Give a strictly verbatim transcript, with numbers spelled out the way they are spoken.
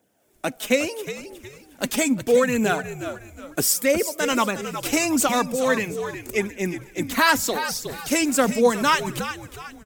A king? A king born in a, a stable? No, no, no, man. Kings are born in, in, in, in castles. Kings are born not in...